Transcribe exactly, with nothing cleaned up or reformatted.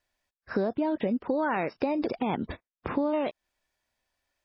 和标准普尔 Standard Amp 普尔